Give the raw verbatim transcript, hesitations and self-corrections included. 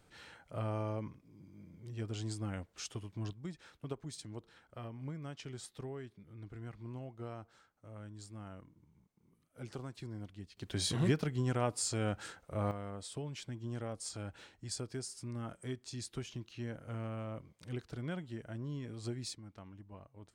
Я даже не знаю, что тут может быть. Ну, допустим, вот мы начали строить, например, много, не знаю, альтернативной энергетики, то есть uh-huh. ветрогенерация, солнечная генерация, и, соответственно, эти источники электроэнергии, они зависимы там либо от